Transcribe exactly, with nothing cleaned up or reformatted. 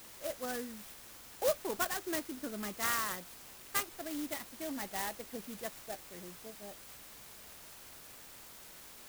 It was awful, but that's mostly because of my dad. Thankfully, you don't have to deal with my dad because he just slept through his visit.